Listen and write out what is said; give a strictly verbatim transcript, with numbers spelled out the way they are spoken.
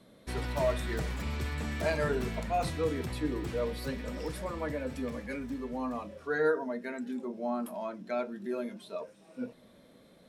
This talk here. And there's a possibility of two that I was thinking of. Which one am I going to do? Am I going to do the one on prayer, or am I going to do the one on God revealing himself?